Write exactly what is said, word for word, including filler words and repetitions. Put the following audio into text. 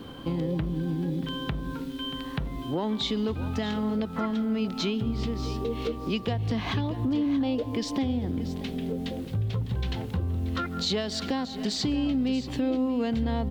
Won't you look down upon me, Jesus? You got to help me make a stand. Just got to see me through another